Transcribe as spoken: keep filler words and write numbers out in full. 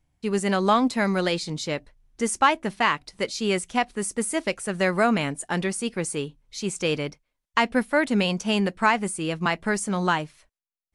She was in a long-term relationship, despite the fact that she has kept the specifics of their romance under secrecy, she stated. I prefer to maintain the privacy of my personal life.